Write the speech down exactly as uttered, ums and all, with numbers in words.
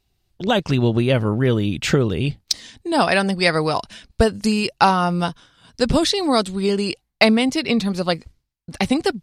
likely will we ever really, truly. No, I don't think we ever will. But the um, the potioning world really, I meant it in terms of like, I think the